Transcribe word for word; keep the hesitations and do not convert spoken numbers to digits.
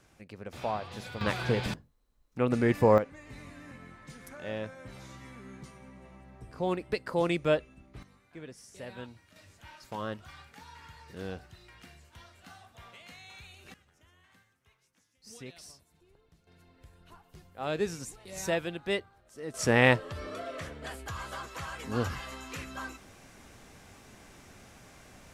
I give it a five just from that clip. Not in the mood for it. Yeah. Corny, bit corny, but give it a seven. It's fine. Uh. Six. Oh, this is a seven a bit. It's there. Uh.